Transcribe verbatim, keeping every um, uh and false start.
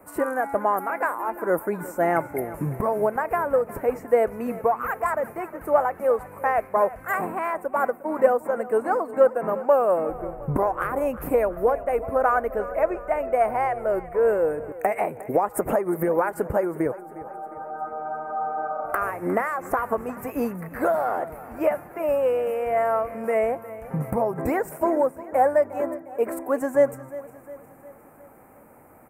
Chilling at the mall and I got offered a free sample. Bro, when I got a little taste of that meat, bro, I got addicted to it like it was crack, bro. I had to buy the food they was selling because it was good than a mug. Bro, I didn't care what they put on it because everything they had looked good. Hey, hey, watch the play reveal, watch the play reveal. Alright, now it's time for me to eat good. You feel me? Bro, this food was elegant, exquisite.